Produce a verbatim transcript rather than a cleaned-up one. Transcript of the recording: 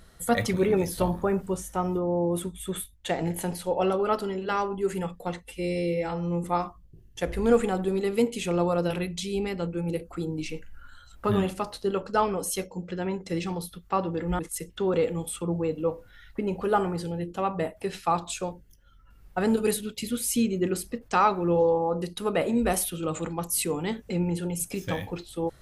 E Infatti pure io mi quindi sto un po' insomma, impostando su, su- cioè nel senso ho lavorato nell'audio fino a qualche anno fa, cioè più o meno fino al duemilaventi ci ho lavorato a regime dal duemilaquindici. Poi con il mm, fatto del lockdown si è completamente, diciamo, stoppato per un anno il settore, non solo quello. Quindi in quell'anno mi sono detta, vabbè, che faccio? Avendo preso tutti i sussidi dello spettacolo, ho detto, vabbè, investo sulla formazione e mi sono iscritta a un sì. corso